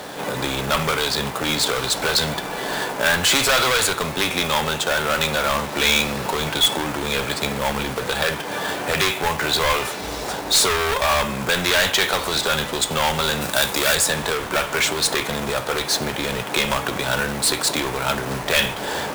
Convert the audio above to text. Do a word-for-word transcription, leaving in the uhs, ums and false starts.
the number is increased or is present. And she's otherwise a completely normal child, running around, playing, going to school, doing everything normally, but the head headache won't resolve. So um, when the eye checkup was done, it was normal, and at the eye center, blood pressure was taken in the upper extremity and it came out to be one hundred sixty over one hundred ten.